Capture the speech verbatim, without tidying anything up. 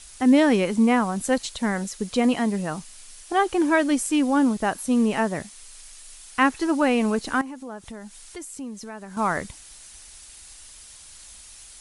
Amelia is now on such terms with Jenny Underhill that I can hardly see one without seeing the other. After the way in which I have loved her, this seems rather hard.